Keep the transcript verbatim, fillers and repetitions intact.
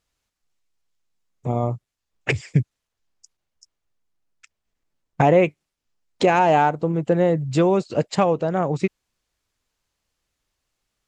हाँ। अरे क्या यार, तुम इतने जो अच्छा होता है ना उसी